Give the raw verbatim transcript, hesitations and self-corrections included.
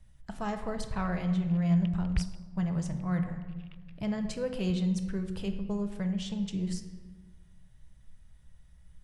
A five horsepower engine ran the pumps when it was in order, and on two occasions proved capable of furnishing juice